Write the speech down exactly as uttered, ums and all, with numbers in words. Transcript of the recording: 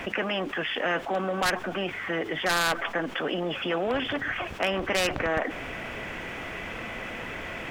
medicamentos, como o Marco disse, já, portanto, inicia hoje a entrega